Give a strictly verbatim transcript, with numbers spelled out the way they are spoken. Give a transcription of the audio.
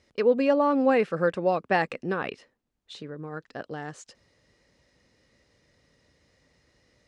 "It will be a long way for her to walk back at night," she remarked at last.